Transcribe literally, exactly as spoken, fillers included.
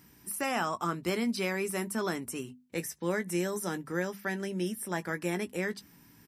Sale on Ben and Jerry's and Talenti. Explore deals on grill-friendly meats like organic air